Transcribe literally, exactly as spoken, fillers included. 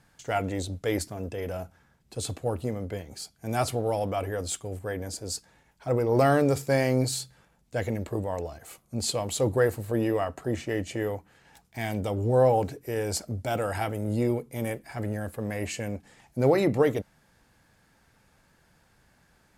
strategies based on data to support human beings. And that's what we're all about here at the School of Greatness, is how do we learn the things that can improve our life. And so I'm so grateful for you. I appreciate you. And the world is better having you in it, having your information, and the way you break it